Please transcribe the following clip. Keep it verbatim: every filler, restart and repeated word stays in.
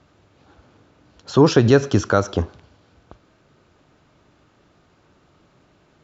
слушать детские сказки